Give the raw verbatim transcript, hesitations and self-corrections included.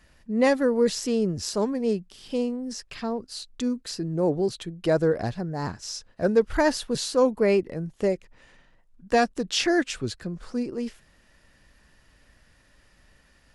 Never were seen so many kings, counts, dukes, and nobles together at a mass, and the press was so great and thick that the church was completely